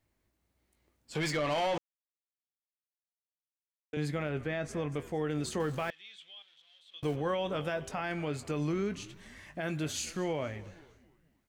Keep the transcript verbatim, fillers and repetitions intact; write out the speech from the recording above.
So he's going all he's going to advance a little bit forward in the story. By these waters also the world of that time was deluged and destroyed.